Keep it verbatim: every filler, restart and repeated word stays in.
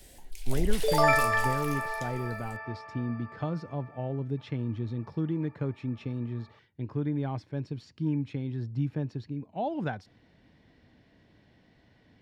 Raider fans are very excited about this team because of all of the changes, including the coaching changes, including the offensive scheme changes, defensive scheme, all of that.